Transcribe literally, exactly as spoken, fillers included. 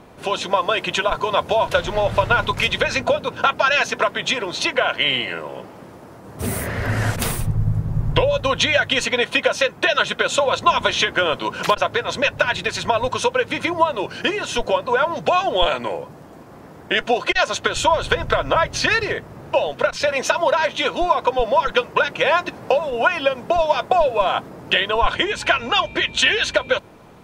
Fosse uma mãe que te largou na porta de um orfanato que de vez em quando aparece pra pedir um cigarrinho. Todo dia aqui significa centenas de pessoas novas chegando, mas apenas metade desses malucos sobrevive um ano. Isso quando é um bom ano. E por que essas pessoas vêm pra Night City? Bom, pra serem samurais de rua como Morgan Blackhand ou Wayland Boa Boa. Quem não arrisca, não petisca, pessoal.